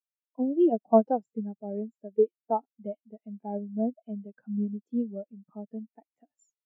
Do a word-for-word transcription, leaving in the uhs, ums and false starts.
Only a quarter of Singaporeans surveyed thought that the environment and the community were important factors.